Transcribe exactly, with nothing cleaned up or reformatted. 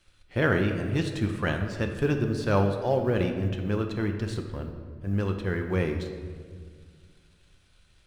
Harry and his two friends had fitted themselves already into military discipline and military ways.